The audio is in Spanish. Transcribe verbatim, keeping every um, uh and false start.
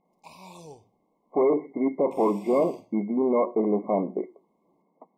Fue escrita por John y Dino Elefante.